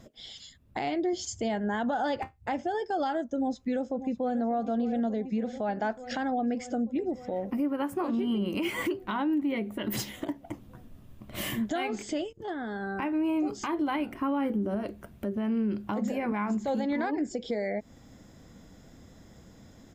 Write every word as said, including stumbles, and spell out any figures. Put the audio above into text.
I understand that, but like I feel like a lot of the most beautiful people in the world don't even know they're beautiful, and that's kind of what makes them beautiful. Okay, but that's not me. I'm the exception. Don't like, say that. I mean, I like how I look, but then I'll exactly. be around So people. Then you're not insecure.